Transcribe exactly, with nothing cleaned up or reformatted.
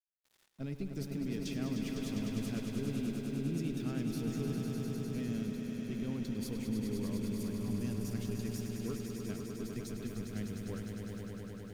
And I think this can be a challenge for someone who's had really an easy time socially, and they go into the social media world and it's like, oh man, this actually takes work. That work takes a different kind of work.